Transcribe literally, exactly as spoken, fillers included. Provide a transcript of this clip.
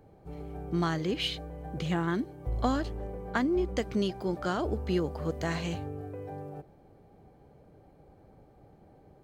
मालिश, ध्यान और अन्य तकनीकों का उपयोग होता है।